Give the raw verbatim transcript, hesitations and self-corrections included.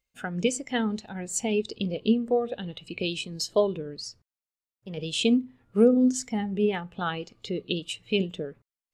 from this account are saved in the Import and Notifications folders. In addition, rules can be applied to each filter.